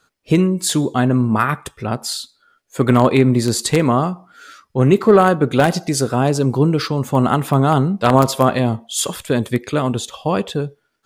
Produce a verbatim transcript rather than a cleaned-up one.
hin zu einem Marktplatz für genau eben dieses Thema. Und Nikolai begleitet diese Reise im Grunde schon von Anfang an. Damals war er Softwareentwickler und ist heute